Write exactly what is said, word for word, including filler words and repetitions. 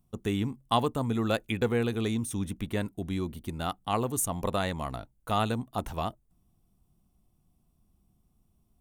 ത്തെയും അവ തമ്മിലുള്ള ഇടവേളകളെയും സൂചിപ്പിക്കാൻ ഉപയോഗിക്കുന്ന അളവ് സമ്പ്രദായമാണ് കാലം അഥവാ